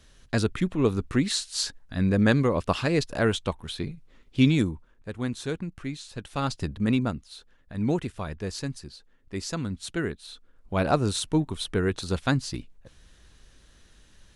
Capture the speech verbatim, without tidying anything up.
As a pupil of the priests and a member of the highest aristocracy, he knew that when certain priests had fasted many months and mortified their senses, they summoned spirits, while others spoke of spirits as a fancy.